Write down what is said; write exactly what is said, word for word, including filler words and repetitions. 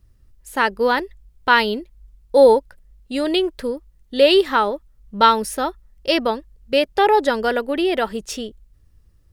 ଶାଗୁଆନ, pine, okay, ୟୁନିଙ୍ଗ୍‌ଥୁ, ଲେଇହାଓ, ବାଉଁଶ ଏବଂ ବେତର ଜଙ୍ଗଲଗୁଡ଼ିଏ ରହିଛି ।